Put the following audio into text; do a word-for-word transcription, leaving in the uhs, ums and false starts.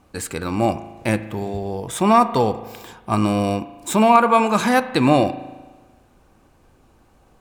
ですけれども、えっと、その後あのそのアルバムが流行っても